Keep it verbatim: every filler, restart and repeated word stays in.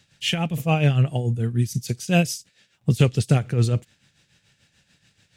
Shopify on all of their recent success. Let's hope the stock goes up.